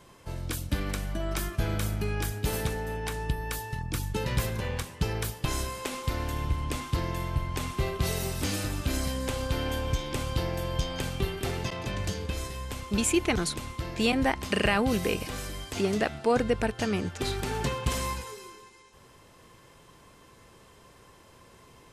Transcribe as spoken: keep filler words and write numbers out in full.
Visítenos, tienda Raúl Vega, tienda por departamentos.